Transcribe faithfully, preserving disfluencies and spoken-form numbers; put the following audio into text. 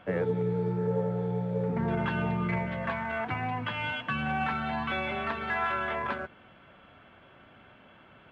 head.